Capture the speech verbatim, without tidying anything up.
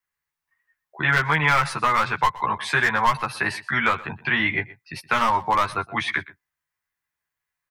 Kui veel mõni aasta tagasi pakkunuks selline vastasseis küllalt intriigi, siis tänavu pole seda kuskilt